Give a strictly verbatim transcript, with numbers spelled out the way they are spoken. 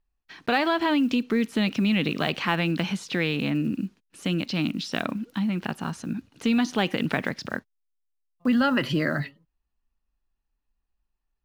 But I love having deep roots in a community, like having the history and seeing it change. So I think that's awesome. So you must like it in Fredericksburg. We love it here.